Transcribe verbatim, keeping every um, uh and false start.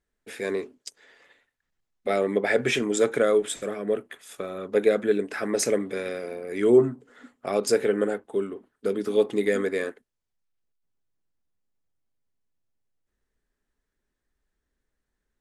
يعني ب- ما بحبش المذاكرة أوي بصراحة يا مارك، فباجي قبل الامتحان مثلا بيوم أقعد أذاكر المنهج كله، ده بيضغطني جامد يعني.